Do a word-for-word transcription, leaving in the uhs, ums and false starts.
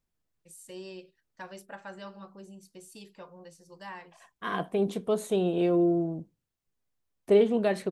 conhecer, talvez para fazer alguma coisa em específico em algum desses lugares? Ah, tem tipo assim, eu três lugares que